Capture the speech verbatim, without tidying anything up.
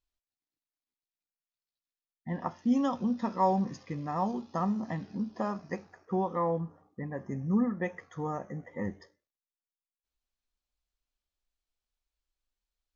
Ein affiner Unterraum ist genau dann ein Untervektorraum, wenn er den Nullvektor enthält.